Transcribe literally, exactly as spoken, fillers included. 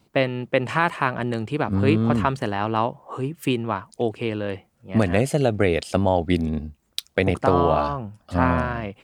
เป็นเป็นท่าทางอันนึงที่แบบเฮ้ยพอทำเสร็จแล้วแล้วเฮ้ยฟินว่ะโอเคเลยเหมือนได้เซเลบเรต small win ไปในตัวใช่